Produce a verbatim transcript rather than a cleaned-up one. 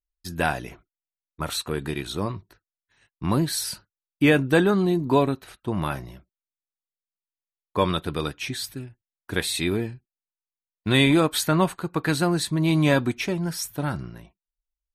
Сдали морской горизонт, мыс и отдаленный город в тумане. Комната была чистая, красивая, но ее обстановка показалась мне необычайно странной.